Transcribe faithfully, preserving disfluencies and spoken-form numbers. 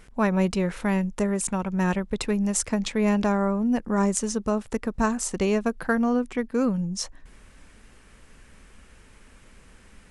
Why, my dear friend, there is not a matter between this country and our own that rises above the capacity of a colonel of dragoons.